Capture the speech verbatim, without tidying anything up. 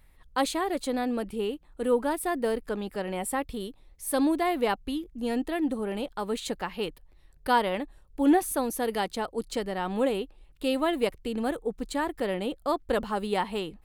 अशा रचनांमध्ये रोगाचा दर कमी करण्यासाठी समुदायव्यापी नियंत्रण धोरणे आवश्यक आहेत, कारण पुनहसंसर्गाच्या उच्च दरामुळे केवळ व्यक्तींवर उपचार करणे अप्रभावी आहे.